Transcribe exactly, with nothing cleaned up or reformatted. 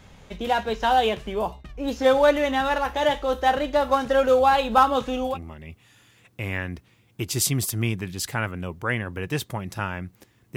Metí la pesada y activó. Y se vuelven a ver las caras Costa Rica contra Uruguay. Vamos Uruguay. Money. And it just seems to me that it's kind of a no-brainer, but at this point in time,